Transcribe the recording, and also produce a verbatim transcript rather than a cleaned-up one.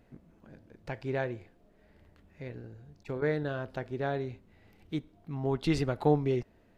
Taquirari, el Chovena, Taquirari y muchísima cumbia.